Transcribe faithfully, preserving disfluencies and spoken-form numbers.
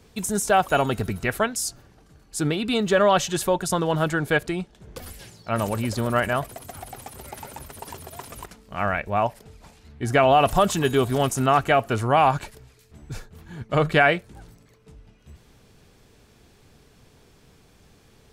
and stuff, that'll make a big difference. So maybe in general, I should just focus on the one hundred fifty. I don't know what he's doing right now. All right, well, he's got a lot of punching to do if he wants to knock out this rock. Okay.